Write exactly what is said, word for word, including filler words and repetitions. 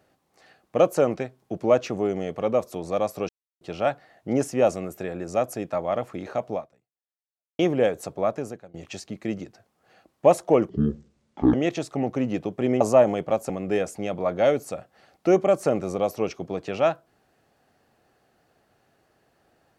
Проценты, уплачиваемые продавцу за рассрочку платежа, не связаны с реализацией товаров и их оплатой. Не являются платой за коммерческий кредит. Поскольку к коммерческому кредиту применяемые проценты эн дэ эс не облагаются, то и проценты за рассрочку платежа